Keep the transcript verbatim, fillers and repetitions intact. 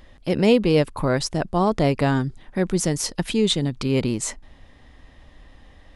It may be, of course, that Baal Dagon represents a fusion of deities.